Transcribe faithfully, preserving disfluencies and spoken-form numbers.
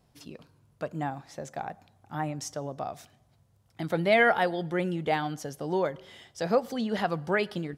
you. But no, says God, I am still above. And from there I will bring you down, says the Lord. So hopefully you have a break in your